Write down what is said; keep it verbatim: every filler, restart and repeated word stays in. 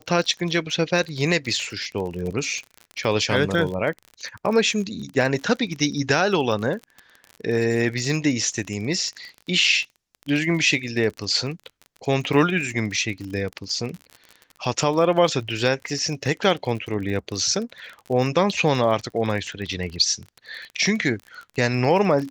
hata çıkınca bu sefer yine biz suçlu oluyoruz çalışanlar evet, evet. olarak. Ama şimdi yani tabii ki de ideal olanı e, bizim de istediğimiz iş düzgün bir şekilde yapılsın. Kontrolü düzgün bir şekilde yapılsın. Hataları varsa düzeltilsin, tekrar kontrolü yapılsın. Ondan sonra artık onay sürecine girsin. Çünkü yani normal